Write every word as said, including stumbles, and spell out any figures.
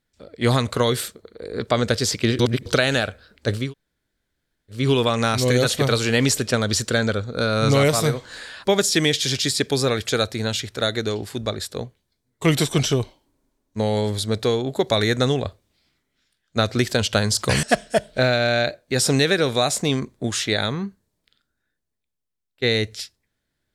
Johan Cruyff, pamätáte si, keď bol tréner, tak vyhul... vyhuloval na striedačke, no, teraz už je nemysliteľné, aby si tréner uh, no, zapálil. Jasne. Povedzte mi ešte, že či ste pozerali včera tých našich tragédov futbalistov. Koľko to skončilo? No, sme to ukopali jedna nula nad Lichtensteinskom. uh, ja som neveril vlastným ušiam, keď